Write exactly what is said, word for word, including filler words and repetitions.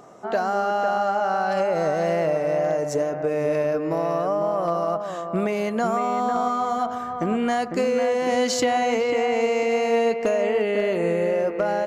जब मोमिनो नक्शे